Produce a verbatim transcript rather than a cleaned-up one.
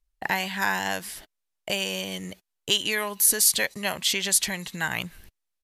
I have an eight-year-old sister. No, she just turned nine.